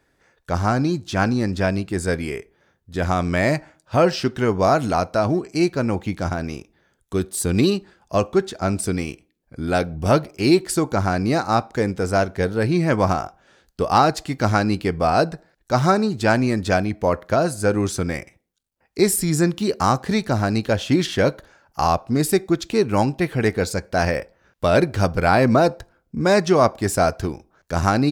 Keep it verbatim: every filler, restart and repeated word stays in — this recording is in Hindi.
कहानी जानी अनजानी के जरिए, जहां मैं हर शुक्रवार लाता हूं एक अनोखी कहानी, कुछ सुनी और कुछ अनसुनी। लगभग एक सौ कहानियां आपका इंतजार कर रही हैं वहां। तो आज की कहानी के बाद कहानी जानी अनजानी पॉडकास्ट जरूर सुने। इस सीजन की आखिरी कहानी का शीर्षक आप में से कुछ के रोंगटे खड़े कर सकता है, पर घबराए मत, मैं जो आपके साथ हूं। कहानी